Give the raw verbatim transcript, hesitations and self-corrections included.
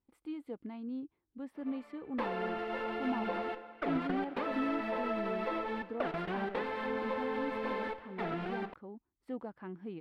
स्टि जोबनायनि बोसोरनैसो उनावनो समावनो इन्जिनियारफोरनि जिउनि ड्रप्स आरो इन्टारभिउसफोराव थानाय गियानखौ जौगाखांहोयो।